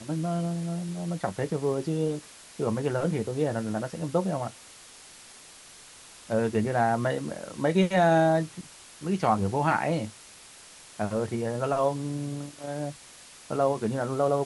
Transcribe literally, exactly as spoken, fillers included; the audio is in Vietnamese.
nó nó nó nó, nó chọc thế cho vui chứ chứ còn mấy cái lớn thì tôi nghĩ là, là nó sẽ nghiêm túc không ạ. Ừ, kiểu như là mấy mấy cái ờ, mấy cái trò kiểu vô hại ấy. Ừ, thì lâu lâu ờ, lâu lâu kiểu như là lâu lâu